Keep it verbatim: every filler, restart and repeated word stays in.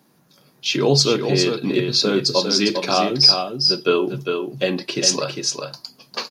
She also she appeared also in episodes of Z-Cars, The Bill, The Bill and Kessler. And Kessler.